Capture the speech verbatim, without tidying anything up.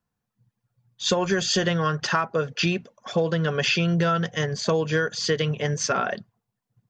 Soldier sitting on top of Jeep holding a machine gun and soldier sitting inside.